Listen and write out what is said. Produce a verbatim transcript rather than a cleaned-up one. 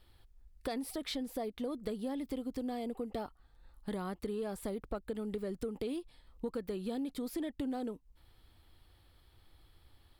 Construction సైట్లో దెయ్యాలు తిరుగుతున్నాయనుకుంటా. రాత్రి ఆ సైట్ పక్కనుండి వెళ్తుంటే ఒక దెయ్యాన్ని చూసినట్టున్నాను.